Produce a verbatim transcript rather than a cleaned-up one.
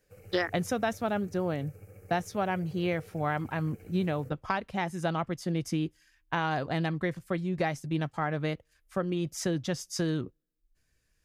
Yeah. And so that's what I'm doing. That's what I'm here for. I'm, I'm, you know, the podcast is an opportunity, uh, and I'm grateful for you guys to be a part of it, for me to just to